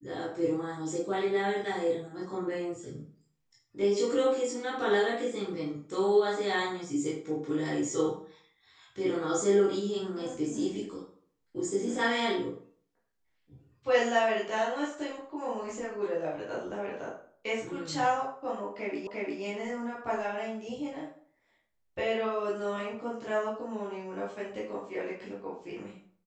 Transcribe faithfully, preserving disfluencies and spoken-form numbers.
Ah, pero ma, no sé cuál es la verdadera, no me convencen. De hecho, creo que es una palabra que se inventó hace años y se popularizó, pero no sé el origen Ujú. específico. ¿Usted sí sabe algo? Pues la verdad no estoy mu- como muy segura, la verdad, la verdad. He Mm, escuchado como que, vi- que viene de una palabra indígena, pero no he encontrado como ninguna fuente confiable que lo confirme.